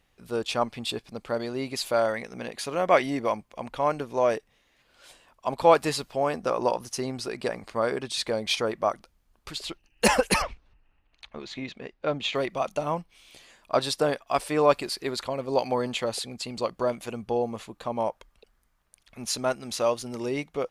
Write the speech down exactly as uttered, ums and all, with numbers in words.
the Championship and the Premier League is faring at the minute. Because I don't know about you, but I'm I'm kind of like I'm quite disappointed that a lot of the teams that are getting promoted are just going straight back. oh, excuse me, um, straight back down. I just don't. I feel like it's it was kind of a lot more interesting when teams like Brentford and Bournemouth would come up and cement themselves in the league. But